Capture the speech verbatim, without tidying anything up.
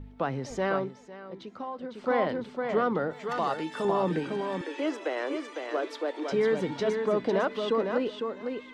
by his sound that she called her friend, drummer Bobby Colomby. His band, Blood, Sweat and Tears, had just broken up shortly